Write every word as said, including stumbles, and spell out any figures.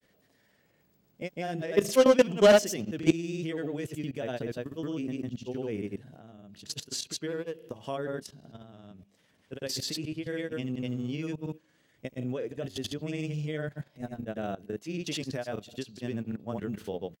And it's sort of been a blessing to be here with you guys. I've really enjoyed um, just the spirit, the heart um, that I see here in, in you and what God is doing here. And uh, the teachings have just been wonderful.